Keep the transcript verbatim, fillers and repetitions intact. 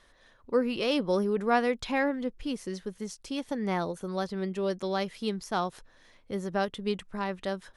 Were he able, he would rather tear him to pieces with his teeth and nails than let him enjoy the life he himself is about to be deprived of.